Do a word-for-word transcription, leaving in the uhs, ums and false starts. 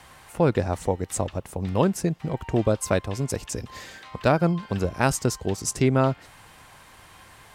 Folge hervorgezaubert vom neunzehnten Oktober zweitausendsechzehn. Und darin unser erstes großes Thema: